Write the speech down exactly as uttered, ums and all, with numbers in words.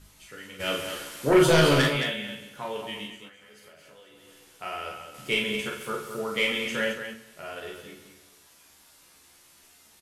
streaming of Warzone and Call of Duty trend, especially uh, gaming tr- for, for gaming trend. Uh, if you